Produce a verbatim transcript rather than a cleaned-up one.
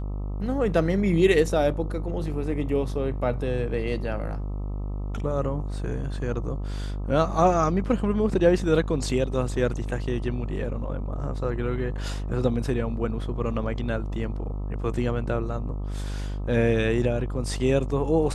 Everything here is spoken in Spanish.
No, y también vivir esa época como si fuese que yo soy parte de, de ella, ¿verdad? Claro, sí, es cierto. A, a- a mí, por ejemplo, me gustaría visitar conciertos así de artistas que, que murieron o demás. O sea, creo que eso también sería un buen uso para una máquina del tiempo, hipotéticamente hablando. Eh, ir a ver conciertos o